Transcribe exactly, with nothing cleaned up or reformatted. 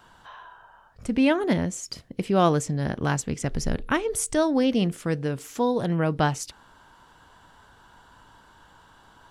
To be honest, if you all listened to last week's episode, I am still waiting for the full and robust